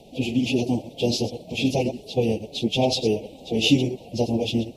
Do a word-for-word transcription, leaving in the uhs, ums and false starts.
którzy bili się za tą często poświęcali swoje, swój czas, swoje, swoje siły za tą właśnie